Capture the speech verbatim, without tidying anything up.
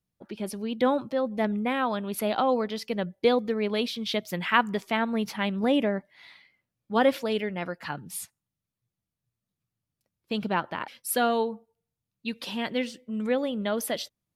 Because if we don't build them now and we say, oh, we're just going to build the relationships and have the family time later, what if later never comes? Think about that. So you can't, there's really no such